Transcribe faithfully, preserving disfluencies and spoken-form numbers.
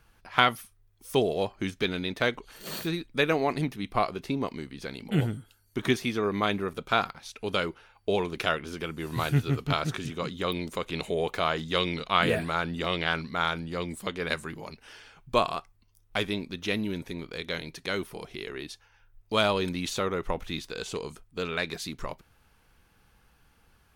have Thor, who's been an integral... They don't want him to be part of the team-up movies anymore, mm-hmm. because he's a reminder of the past, although all of the characters are going to be reminders of the past, because you've got young fucking Hawkeye, young Iron yeah. Man, young Ant-Man, young fucking everyone. But I think the genuine thing that they're going to go for here is, well, in these solo properties that are sort of the legacy prop,